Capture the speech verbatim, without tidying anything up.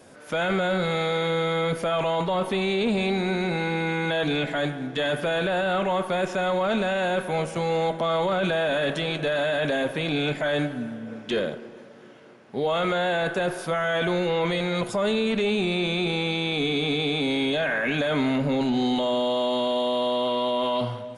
فمن فرض فيهن الحج فلا رفث ولا فسوق ولا جدال في الحج وما تفعلوا من خير يعلمه الله